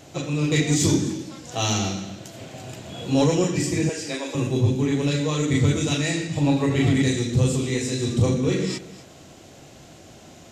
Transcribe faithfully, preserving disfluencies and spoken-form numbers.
আপোনালোকে কিছু মৰমৰ দৃষ্টিৰে চিনেমাখন উপভোগ কৰিব লাগিব আৰু বিষয়টো জানে সমগ্ৰ পৃথিৱীতে যুদ্ধ চলি আছে যুদ্ধক লৈ